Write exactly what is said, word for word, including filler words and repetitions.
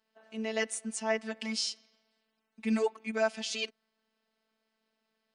in der letzten Zeit wirklich genug über verschiedene